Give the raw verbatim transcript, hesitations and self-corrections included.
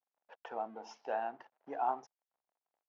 to understand, he answered.